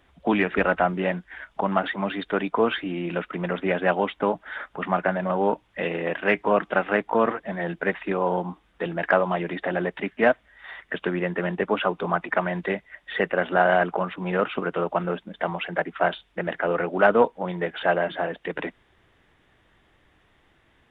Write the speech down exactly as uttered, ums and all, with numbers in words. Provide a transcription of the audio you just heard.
Julio cierra también con máximos históricos y los primeros días de agosto pues marcan de nuevo eh, récord tras récord en el precio del mercado mayorista de la electricidad, que esto evidentemente pues automáticamente se traslada al consumidor, sobre todo cuando estamos en tarifas de mercado regulado o indexadas a este precio.